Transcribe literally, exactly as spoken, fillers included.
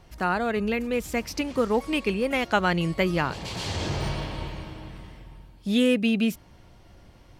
गिरफ्तार और इंग्लैंड में सेक्सटिंग को रोकने के लिए नए कवानीन तैयार। ये बीबीसी